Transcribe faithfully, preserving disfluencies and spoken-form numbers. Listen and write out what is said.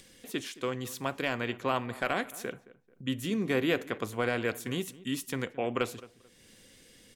что, несмотря на рекламный характер, Бидинга редко позволяли оценить истинный образ.